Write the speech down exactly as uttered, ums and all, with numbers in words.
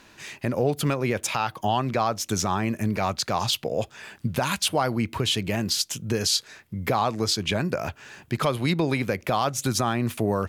and ultimately attack on God's design and God's gospel. That's why we push against this godless agenda, because we believe that God's design for